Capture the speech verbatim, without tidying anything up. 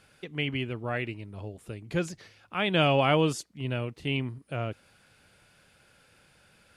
it may be the writing in the whole thing. Because I know I was, you know, team uh,